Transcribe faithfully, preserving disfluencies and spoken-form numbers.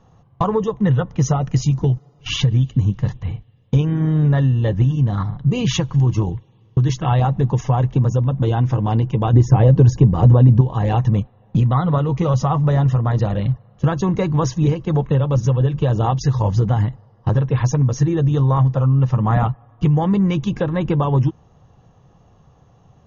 और वो जो अपने रब के साथ किसी को शरीक नहीं करते। इन्नल्लज़ीना, बेशक वो जो, गुज़िश्ता आयात में कुफ्फार की मज़म्मत बयान फरमाने के बाद इस आयत और इसके बाद वाली दो आयात में ईमान वालों के औसाफ बयान फरमाए जा रहे हैं। चुनांचे उनका एक वस्फ यह है कि वो अपने रब अज़्ज़ा वजल के अजाब से खौफज़दा हैं। हज़रत हसन बसरी रज़ी अल्लाह तआला अन्हु ने फरमाया कि मोमिन नेकी करने के बावजूद